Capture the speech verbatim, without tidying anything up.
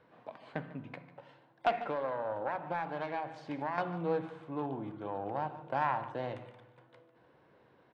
Eccolo, guardate ragazzi quando è fluido, guardate.